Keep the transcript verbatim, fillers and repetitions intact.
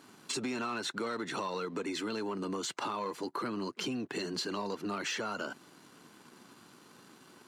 to be an honest garbage hauler, but he's really one of the most powerful criminal kingpins in all of Nar Shaddaa.